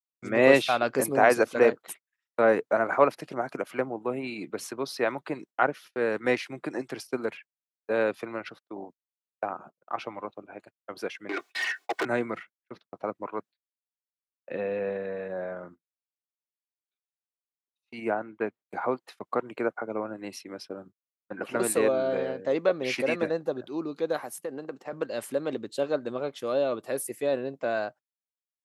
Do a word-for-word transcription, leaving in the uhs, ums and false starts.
بتخش على ماشي، قسم أنت عايز أفلام. المسلسلات. طيب أنا باحاول أفتكر معاك الأفلام والله، بس بُص يعني ممكن عارف ماشي، ممكن Interstellar ده فيلم أنا شُفته بتاع عشر مرات والّا حاجة، ما بازهقش منه. Oppenheimer شُفته بتاع ثلاث مرات. آآ في عندك حاول تفكّرني كده بحاجة لو أنا ناسي مثلًا، من الأفلام بُص، اللي هي هو ال تقريبًا من الكلام اللي الشديدة. أنت بتقوله كده حسيت إن أنت بتحب الأفلام اللي بتشغّل دماغك شوية وبتحس فيها إن أنت